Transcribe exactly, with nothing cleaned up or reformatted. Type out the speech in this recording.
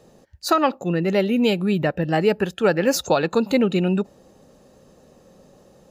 Sono alcune delle linee guida per la riapertura delle scuole contenute in un documento